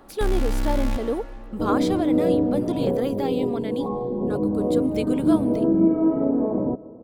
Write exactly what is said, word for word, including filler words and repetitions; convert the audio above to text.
లోని రెస్టారెంట్లలో భాష వలన ఇబ్బందులు ఎదురైతాయేమోనని నాకు కొంచెం దిగులుగా ఉంది.